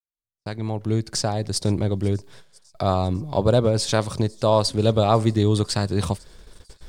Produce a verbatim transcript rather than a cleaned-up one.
sage ich mal blöd gesagt, das klingt mega blöd. Ähm, aber eben, es ist einfach nicht das, weil eben auch wie Deo so gesagt hat, ich habe